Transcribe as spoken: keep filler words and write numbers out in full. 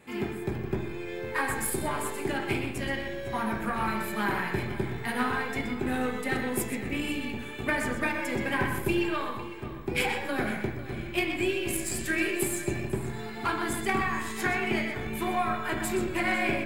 As a swastika painted on a pride flag, and I didn't know devils could be resurrected, but I feel Hitler in these streets, a mustache traded for a toupee.